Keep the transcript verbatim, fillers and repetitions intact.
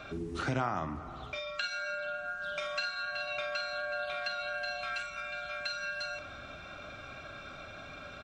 Chrám.